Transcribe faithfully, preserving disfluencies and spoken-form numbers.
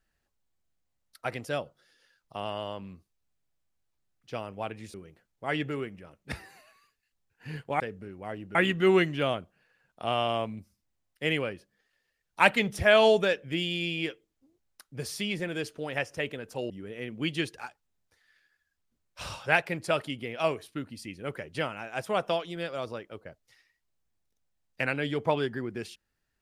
I can tell. Um, John, why did you booing? Why are you booing, John? Why say boo? Why are you booing? Why are you booing, John? Um, anyways, I can tell that the the season at this point has taken a toll on you, and we just I, that Kentucky game. Oh, spooky season. Okay, John, I, that's what I thought you meant, but I was like, okay. And I know you'll probably agree with this.